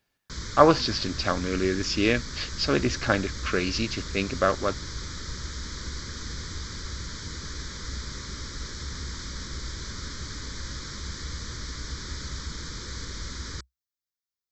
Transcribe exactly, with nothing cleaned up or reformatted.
I was just in town earlier this year, so it is kind of crazy to think about what